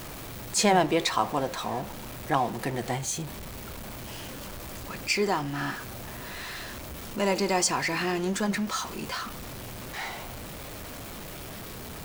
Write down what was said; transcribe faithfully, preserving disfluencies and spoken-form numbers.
千万别吵过了头，让我们跟着担心。我知道，妈。为了这点小事，还让您专程跑一趟。